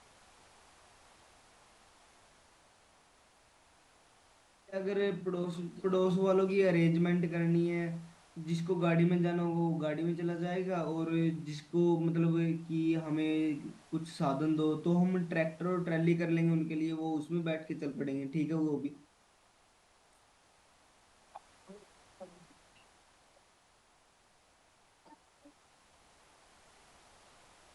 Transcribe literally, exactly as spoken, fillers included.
अगर पड़ोस पड़ोस वालों की अरेंजमेंट करनी है, जिसको गाड़ी में जाना होगा वो गाड़ी में चला जाएगा, और जिसको मतलब कि हमें कुछ साधन दो तो हम ट्रैक्टर और ट्रैली कर लेंगे उनके लिए, वो उसमें बैठ के चल पड़ेंगे, ठीक है वो भी।